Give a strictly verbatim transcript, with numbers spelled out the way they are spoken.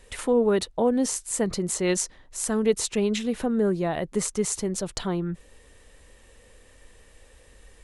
Forward, honest sentences sounded strangely familiar at this distance of time.